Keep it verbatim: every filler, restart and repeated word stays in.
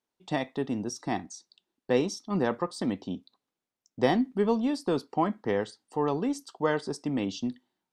detected in the scans, based on their proximity. Then we will use those point pairs for a least squares estimation